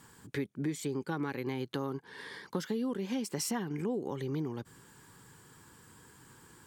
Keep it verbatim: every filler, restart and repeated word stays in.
Pyt-Bysin kamarineitoon, koska juuri heistä Saint Loup oli minulle